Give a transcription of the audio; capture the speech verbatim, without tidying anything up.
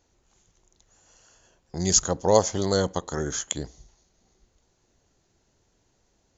низкопрофильные покрышки